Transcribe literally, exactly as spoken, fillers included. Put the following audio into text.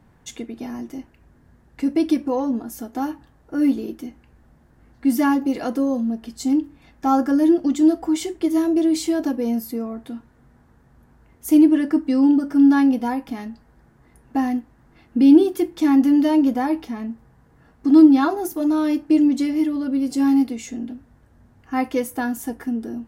gibi geldi. Köpek gibi olmasa da öyleydi. Güzel bir ada olmak için dalgaların ucuna koşup giden bir ışığa da benziyordu. Seni bırakıp yoğun bakımdan giderken, ben beni itip kendimden giderken, bunun yalnız bana ait bir mücevher olabileceğini düşündüm. Herkesten sakındığım,